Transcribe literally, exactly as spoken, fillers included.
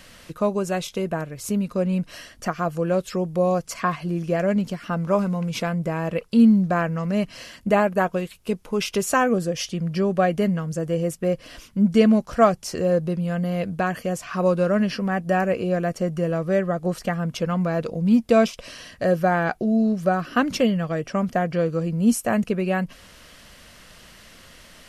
گذشته بررسی می‌کنیم، تحولات رو با تحلیلگرانی که همراه ما میشن در این برنامه. در دقایقی که پشت سر گذاشتیم جو بایدن نامزد حزب دموکرات به میان برخی از هوادارانش اومد در ایالت دلاور و گفت که همچنان باید امید داشت و او و همچنین آقای ترامپ در جایگاهی نیستند که بگن